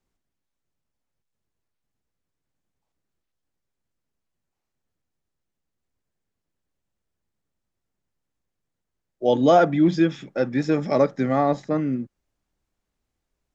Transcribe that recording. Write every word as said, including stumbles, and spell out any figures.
والله ابي يوسف ابي يوسف علاقتي معاه اصلا